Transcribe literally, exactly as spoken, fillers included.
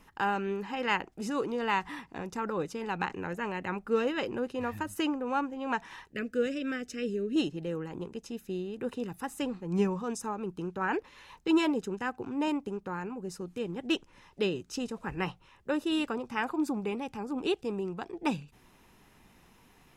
Um, hay là ví dụ như là uh, trao đổi trên là bạn nói rằng là đám cưới vậy đôi khi nó phát sinh, đúng không? Thế nhưng mà đám cưới hay ma chay hiếu hỉ thì đều là những cái chi phí đôi khi là phát sinh là nhiều hơn so với mình tính toán. Tuy nhiên thì chúng ta cũng nên tính toán một cái số tiền nhất định để chi cho khoản này. Đôi khi có những tháng không dùng đến hay tháng dùng ít thì mình vẫn để